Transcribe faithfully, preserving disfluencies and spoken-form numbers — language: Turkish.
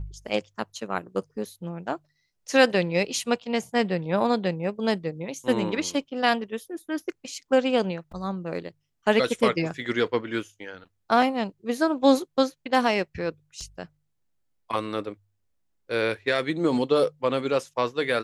İşte el-kitapçı vardı. Bakıyorsun oradan. Tıra dönüyor, iş makinesine dönüyor, ona dönüyor, buna dönüyor. İstediğin gibi Hmm. şekillendiriyorsun. Üstüne üstlük ışıkları yanıyor falan böyle. Kaç Hareket farklı ediyor. figür yapabiliyorsun yani. Aynen. Biz onu bozup bozup bir daha yapıyorduk işte. Anladım. Ee, ya bilmiyorum, o da bana biraz fazla geldi